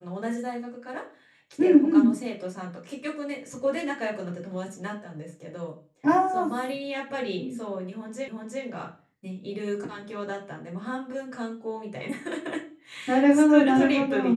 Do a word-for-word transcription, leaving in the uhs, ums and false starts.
の同じ大学から来てる他の生徒さんと結局ねそこで仲良くなって友達になったんですけど、そう周りにやっぱりそう日本人日本人が、ね、いる環境だったんで、もう半分観光みたいななるほどスクールトリップみ